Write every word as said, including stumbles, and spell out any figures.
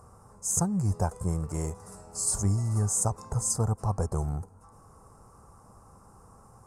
සංගීතඥයින්ගේ ස්වීය සප්තස්වර පබැදුම්